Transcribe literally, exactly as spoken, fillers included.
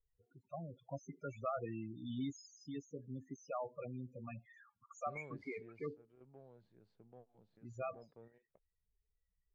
Então, eu consigo te ajudar e, e isso ia ser beneficial para mim também. Porque sabes não, porquê? Porque ia ser eu... bom, isso ia ser bom, isso ia Exato. ser bom para mim.